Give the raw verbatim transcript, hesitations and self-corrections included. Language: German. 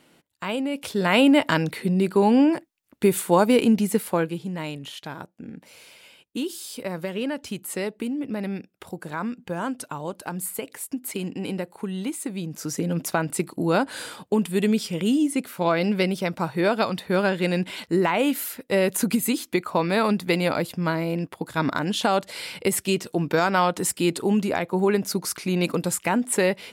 Eine kleine Ankündigung, bevor wir in diese Folge hineinstarten. Ich, äh, Verena Tietze, bin mit meinem Programm Burnt Out am sechsten zehnten in der Kulisse Wien zu sehen um zwanzig Uhr und würde mich riesig freuen, wenn ich ein paar Hörer und Hörerinnen live äh, zu Gesicht bekomme und wenn ihr euch mein Programm anschaut. Es geht um Burnout, es geht um die Alkoholentzugsklinik und das Ganze